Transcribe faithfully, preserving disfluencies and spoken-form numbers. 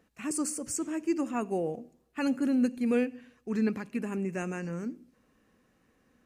다소 섭섭하기도 하고 하는 그런 느낌을 우리는 받기도 합니다마는